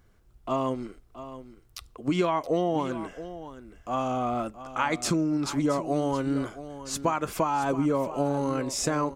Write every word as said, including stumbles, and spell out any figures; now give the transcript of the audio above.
Um, um, we are on, we are on uh, uh, iTunes. We are on, on Spotify. We are on Sound.